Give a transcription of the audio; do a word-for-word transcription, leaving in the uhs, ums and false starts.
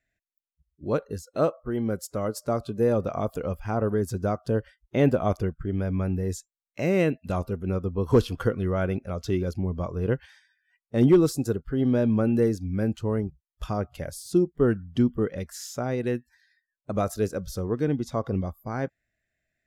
What is up, Pre-Med Starts? Doctor Dale, the author of How to Raise a Doctor and the author of Pre-Med Mondays and the author of another book, which I'm currently writing, and I'll tell you guys more about later. And you're listening to the Pre-Med Mondays Mentoring Podcast. Super duper excited about today's episode. We're going to be talking about five